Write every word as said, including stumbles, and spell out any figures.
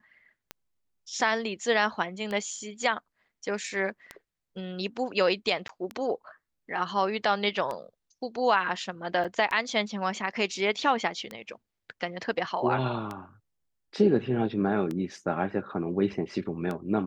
山里自然环境的溪降，就是嗯一步有一点徒步，然后遇到那种瀑布啊什么的，在安全情况下可以直接跳下去那种，感觉特别好玩儿。哇，这个听上去蛮有意思的，而且可能危险系数没有那么